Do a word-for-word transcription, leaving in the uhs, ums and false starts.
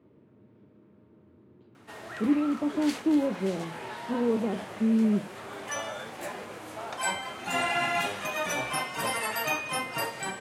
Ремень пошел тоже. Тоже.